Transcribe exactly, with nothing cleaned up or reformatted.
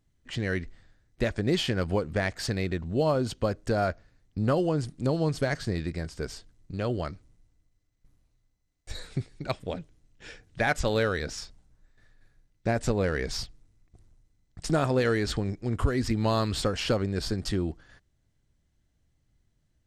dictionary definition of what vaccinated was, but uh, no one's no one's vaccinated against this. No one. No one. That's hilarious. That's hilarious. It's not hilarious when, when crazy moms start shoving this into